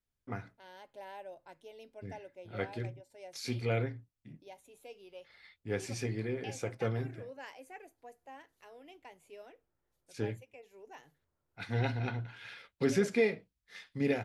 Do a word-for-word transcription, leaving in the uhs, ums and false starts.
Ah, claro, ¿a quién le Sí. importa lo que yo ¿A haga? quién? Yo soy Sí, así claro. Y, y así seguiré. y así Digo, seguiré esa está muy exactamente. ruda. Esa respuesta, aún en canción, me Sí. parece que es ruda. Pues es Digo, que, mira.